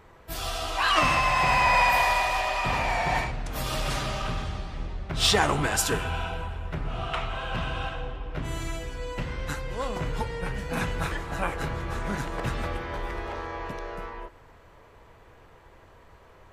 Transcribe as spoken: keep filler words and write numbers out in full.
Shadow Master.